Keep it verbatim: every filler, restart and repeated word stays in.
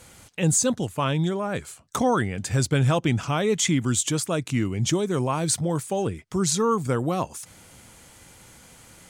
and simplifying your life. Corient has been helping high achievers just like you enjoy their lives more fully, preserve their wealth,